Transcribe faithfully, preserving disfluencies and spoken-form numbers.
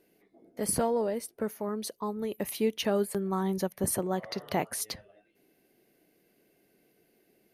The soloist performs only a few chosen lines of the selected text.